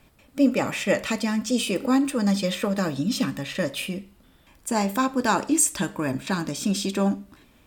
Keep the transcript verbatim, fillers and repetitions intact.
并表示他将继续关注那些受到影响的社区。在发布到 Instagram 上的信息中，